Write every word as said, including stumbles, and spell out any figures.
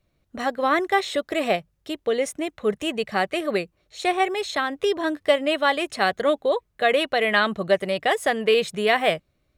भगवान का शुक्र है कि पुलिस ने फुर्ती दिखाते हुए शहर में शांति भंग करने वाले छात्रों को कड़े परिणाम भुगतने का संदेश दिया है।